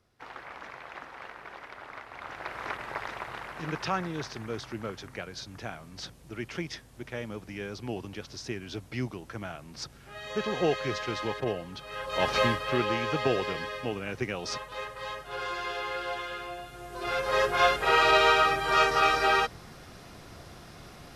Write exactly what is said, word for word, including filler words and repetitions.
In the tiniest and most remote of garrison towns, the retreat became over the years more than just a series of bugle commands. Little orchestras were formed, often to relieve the boredom more than anything else.